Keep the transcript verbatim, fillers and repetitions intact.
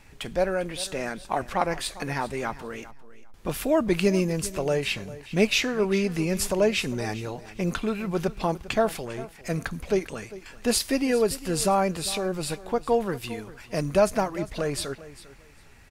to better understand our products and how they operate. Before beginning installation, make sure to read the installation manual included with the pump carefully and completely. This video is designed to serve as a quick overview and does not replace or